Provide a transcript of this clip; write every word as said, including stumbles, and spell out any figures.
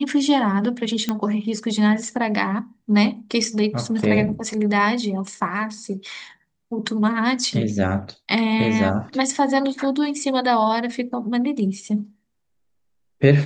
refrigerado para a gente não correr risco de nada estragar, né? Porque isso daí costuma Ok, estragar com facilidade, alface, o tomate. exato, É, exato. mas fazendo tudo em cima da hora fica uma delícia.